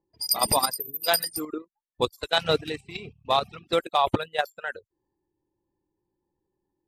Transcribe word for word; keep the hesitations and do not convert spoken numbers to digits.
పాపం ఆ సింగాన్ని చూడు, పుస్తకాన్ని వదిలేసి బాత్రూమ్ తోటి కాపులం చేస్తున్నాడు.